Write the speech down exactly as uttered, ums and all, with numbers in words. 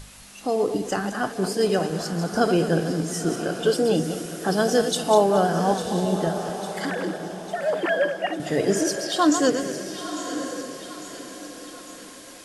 抽一扎它不是有什么特别的意思的，就是你好像是抽了，然后凭你的看，我觉得也是算是